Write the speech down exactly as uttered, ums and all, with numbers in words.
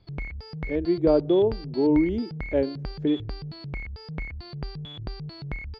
Enrigardo, Gory, and Philip.